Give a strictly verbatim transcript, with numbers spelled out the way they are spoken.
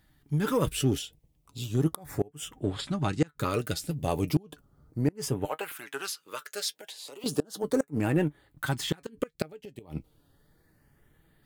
مےٚ گوٚو افسوس ز یوریکا فوربس اوس نہٕ واریاہ کال گژھنہٕ باوجود میٲنس واٹر فلٹرس وقتس پیٹھ سروس دنس متعلق میانین خدشاتن پیٹھ توجہ دوان۔